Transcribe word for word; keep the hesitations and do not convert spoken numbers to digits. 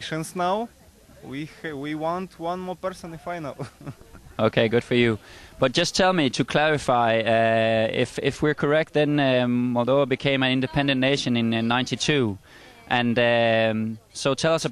Now we we want one more person in final. Okay, good for you. But just tell me, to clarify, uh, if if we're correct, then um, Moldova became an independent nation in uh, ninety-two, and um, so tell us about